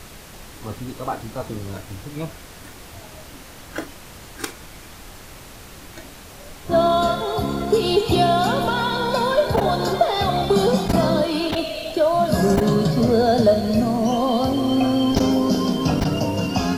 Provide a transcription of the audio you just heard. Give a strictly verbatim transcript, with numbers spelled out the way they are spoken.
Mời quý vị các bạn chúng ta cùng thưởng thức nhé. Thì chờ bao nỗi buồn theo bước đời, cho dù chưa lần nói